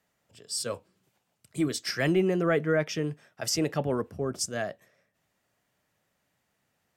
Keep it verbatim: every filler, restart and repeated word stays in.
So he was trending in the right direction. I've seen a couple of reports that